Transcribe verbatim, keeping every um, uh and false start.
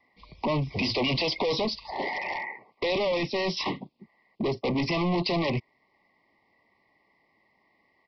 conquistó muchas cosas, pero a veces desperdician mucha energía